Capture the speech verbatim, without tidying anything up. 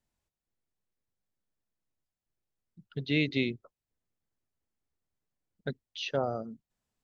जी जी। अच्छा।